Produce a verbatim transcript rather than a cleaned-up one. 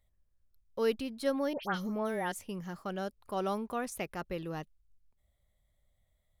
ঐতিহ্যময়ী আহোমৰ ৰাজসিংহাসনত কলংকৰ চেকা পেলোৱাত